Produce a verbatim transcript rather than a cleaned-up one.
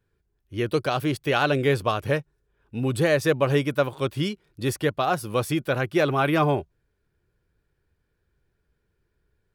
یہ تو کافی اشتعال انگیز بات ہے۔ مجھے ایسے بڑھئی کی توقع تھی جس کے پاس وسیع طرح کی الماریاں ہوں۔